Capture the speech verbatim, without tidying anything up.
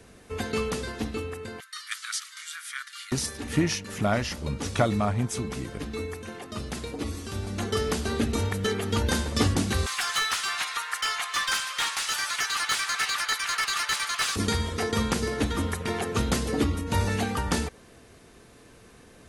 Ist Fisch, Fleisch und Kalmar hinzugeben.